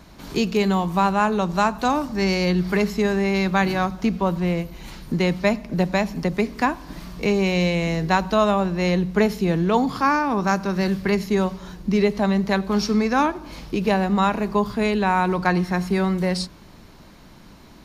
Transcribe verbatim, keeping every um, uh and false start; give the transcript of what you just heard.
y que nos va a dar los datos del precio de varios tipos de, de, pez, de pez de pesca, eh, datos del precio en lonja o datos del precio directamente al consumidor, y que además recoge la localización de